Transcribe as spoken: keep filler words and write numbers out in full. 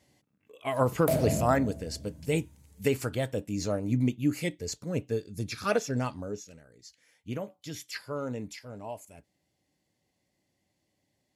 are perfectly fine with this, but they they forget that these are, and you you hit this point, the, the jihadists are not mercenaries. You don't just turn and turn off that